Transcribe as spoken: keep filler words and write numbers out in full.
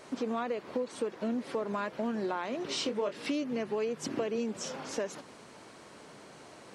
continuare cursuri în format online și vor fi nevoiți părinți să